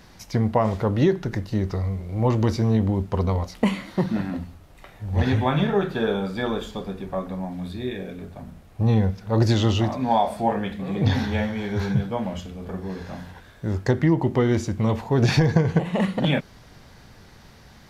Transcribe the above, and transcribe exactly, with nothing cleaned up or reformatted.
стимпанк-объекты какие-то, может быть, они и будут продаваться. Вы не планируете сделать что-то типа дома музея или там? Нет, а где же жить? А, ну, оформить где-нибудь, я имею в виду не дома, а что-то другое там. Копилку повесить на входе. Нет.